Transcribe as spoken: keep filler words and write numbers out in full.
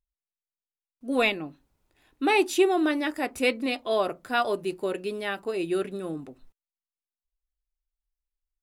Gweno. Mae chiemo ma nyaka tedne or ka odhi korgi nyako e yor nyombo.